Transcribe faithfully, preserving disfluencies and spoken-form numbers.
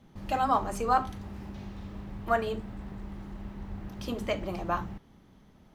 แกมาบอกมาสิว่าวันนี้ทีมสเตทเป็นยังไงบ้าง